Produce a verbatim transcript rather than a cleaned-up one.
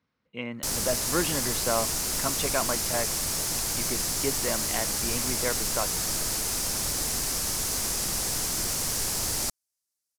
in the best version of yourself, come check out my texts. You could get them at the angry therapist dot com.